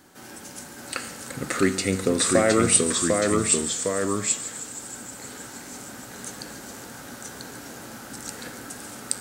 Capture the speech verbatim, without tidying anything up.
Kind of pre-kink those fibers, those fibers, those fibers.